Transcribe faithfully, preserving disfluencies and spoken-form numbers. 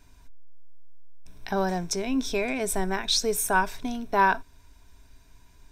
And what I'm doing here is I'm actually softening that